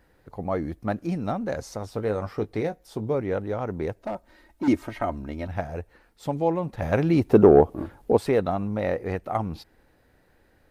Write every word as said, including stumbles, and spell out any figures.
komma ut. Men innan dess, alltså redan sjuttioett, så började jag arbeta i församlingen här som volontär lite då. Mm. Och sedan med ett A M S.